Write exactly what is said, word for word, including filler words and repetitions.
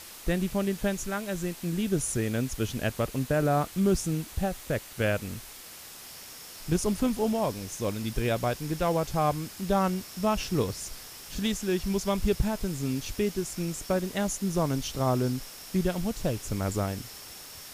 Denn die von den Fans lang ersehnten Liebesszenen zwischen Edward und Bella müssen perfekt werden. Bis um fünf Uhr morgens sollen die Dreharbeiten gedauert haben, dann war Schluss. Schließlich muss Vampir Pattinson spätestens bei den ersten Sonnenstrahlen wieder im Hotelzimmer sein.